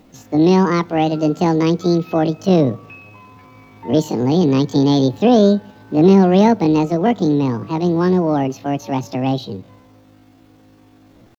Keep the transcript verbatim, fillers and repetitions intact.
The mill operated until nineteen forty-two. Recently, in nineteen eighty-three, the mill reopened as a working mill, having won awards for its restoration.